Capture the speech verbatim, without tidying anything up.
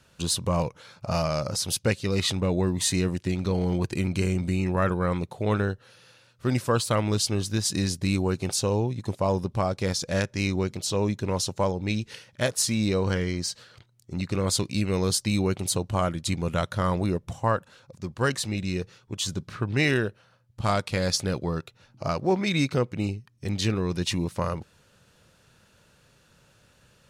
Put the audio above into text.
just about uh, some speculation about where we see everything going with Endgame being right around the corner. For any first-time listeners, this is The Awakened Soul. You can follow the podcast at The Awakened Soul. You can also follow me at C E O Hayes. And you can also email us, the awakened soul pod at gmail dot com. We are part of the Breaks Media, which is the premier podcast network, uh, well, media company in general that you will find.